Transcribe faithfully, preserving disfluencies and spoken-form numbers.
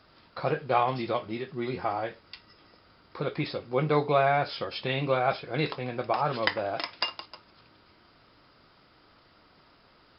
cut it down. You don't need it really high. Put a piece of window glass or stained glass or anything in the bottom of that.